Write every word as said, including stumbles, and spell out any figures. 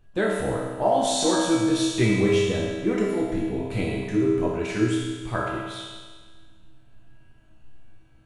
Therefore, all sorts of distinguished and beautiful people came to the publishers' parties.